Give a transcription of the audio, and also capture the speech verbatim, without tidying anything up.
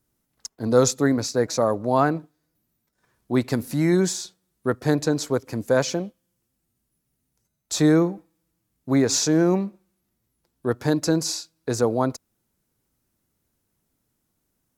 And those three mistakes are, one, we confuse repentance with confession. Two, we assume repentance is a one-time